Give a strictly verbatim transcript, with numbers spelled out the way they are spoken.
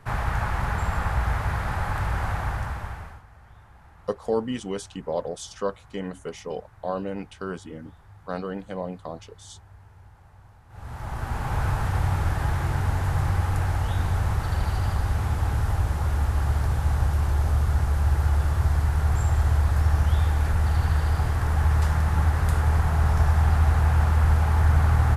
A Corby's whiskey bottle struck game official Armin Terzian, rendering him unconscious.